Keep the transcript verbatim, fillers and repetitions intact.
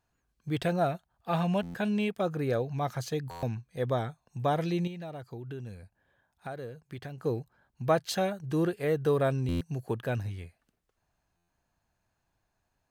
बिथाङा अहमद खाननि पागरियाव माखासे गम एबा बार्लिनि नाराखौ दोनो आरो बिथांखौ बादशाह दुर-ए-दौराननि मुकुट गानहोयो।